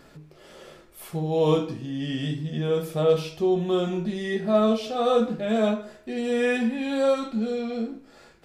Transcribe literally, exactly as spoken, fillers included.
Vor dir verstummen die Herrscher der Erde,